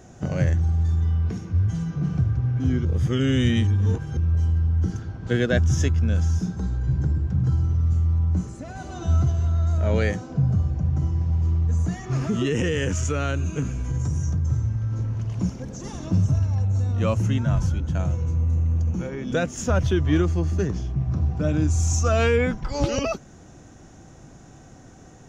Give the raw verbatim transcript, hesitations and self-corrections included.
Ah ouais. Beautiful. Look at that sickness. Ah ouais. Yeah, son. You're free now, sweet child. That's such a beautiful fish. That is so cool.